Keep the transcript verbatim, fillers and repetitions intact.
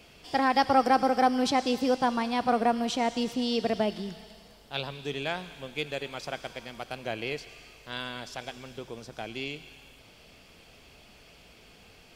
terhadap program-program Nusya T V, utamanya program Nusya T V Berbagi? Alhamdulillah, mungkin dari masyarakat Kecamatan Galis uh, sangat mendukung sekali.